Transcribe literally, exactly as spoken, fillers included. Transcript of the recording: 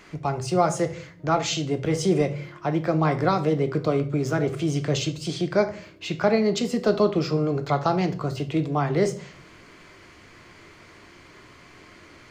anxioase, dar și depresive, adică mai grave decât o epuizare fizică și psihică și care necesită totuși un lung tratament constituit mai ales